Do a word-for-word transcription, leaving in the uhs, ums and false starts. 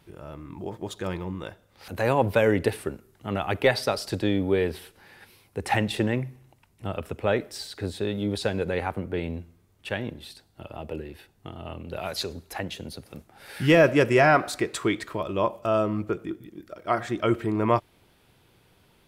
Um, what, what's going on there? They are very different, and I guess that's to do with the tensioning uh, of the plates, because uh, you were saying that they haven't been changed, uh, I believe, um, the actual tensions of them. Yeah, yeah, the amps get tweaked quite a lot, um, but actually opening them up